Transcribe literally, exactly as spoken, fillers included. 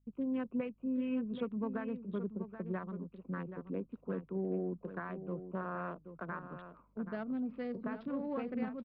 атлети, защото България ще бъде представлявана от шестнайсет атлети, което така е доста радващо. Отдавна не се е случило, а трябва